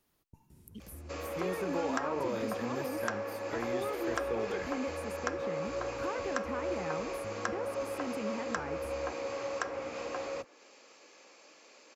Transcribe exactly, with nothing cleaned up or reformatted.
Fusible alloys in this sense are used for solar. Independent suspension, cargo tie-downs, dust sensing headlights,